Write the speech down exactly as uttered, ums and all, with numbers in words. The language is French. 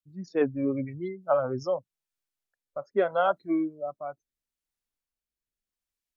dis, c'est de revenir à la raison. Parce qu'il y en a que, à partir